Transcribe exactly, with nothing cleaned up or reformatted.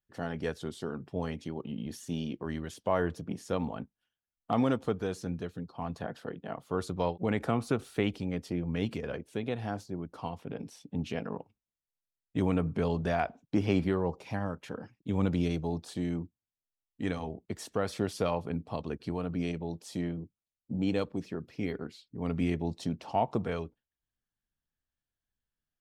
trying to get to a certain point, you you see or you aspire to be someone. I'm going to put this in different contexts right now. First of all, when it comes to faking it till you make it, I think it has to do with confidence in general. You want to build that behavioral character. You want to be able to, you know, express yourself in public. You want to be able to meet up with your peers. You want to be able to talk about